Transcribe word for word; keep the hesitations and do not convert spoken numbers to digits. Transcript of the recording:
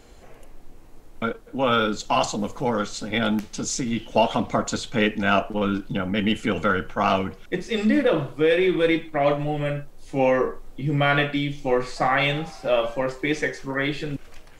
It was awesome, of course, and to see Qualcomm participate in that was, you know, made me feel very proud. It's indeed a very, very proud moment for humanity, for science, uh, for space exploration.